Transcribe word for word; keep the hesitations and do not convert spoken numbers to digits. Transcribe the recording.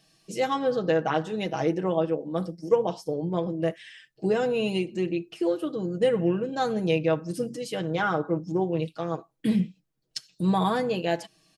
이제 하면서 내가 나중에 나이 들어가지고 엄마한테 물어봤어. 엄마 근데 고양이들이 키워줘도 은혜를 모른다는 얘기가 무슨 뜻이었냐? 그걸 물어보니까 엄마가 하는 얘기가